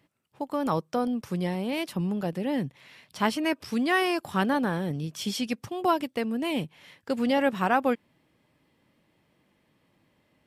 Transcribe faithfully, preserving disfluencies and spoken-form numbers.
혹은 어떤 분야의 전문가들은 자신의 분야에 관한 한 이 지식이 풍부하기 때문에 그 분야를 바라볼